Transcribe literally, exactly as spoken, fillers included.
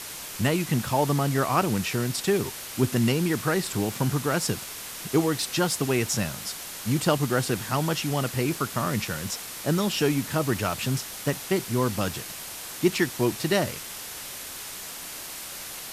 Now you can call them on your auto insurance too with the Name Your Price tool from Progressive. It works just the way it sounds. You tell Progressive how much you want to pay for car insurance, and they'll show you coverage options that fit your budget. Get your quote today